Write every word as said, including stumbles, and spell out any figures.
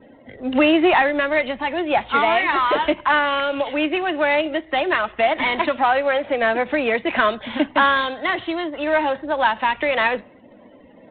Weezy, I remember it just like it was yesterday. Oh, yeah. um, Weezy was wearing the same outfit, and she'll probably wear the same outfit for years to come. Um, no, she was, you were a host of the Laugh Factory, and I was